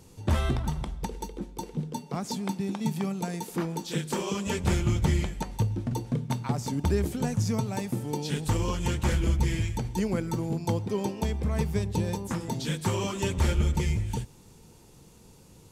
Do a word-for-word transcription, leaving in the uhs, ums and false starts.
As you dey live your life, oh, chetonye kelugi. As you dey flex your life, oh, chetonye kelugi. Iwe lo moto, we private jet, chetonye kelugi.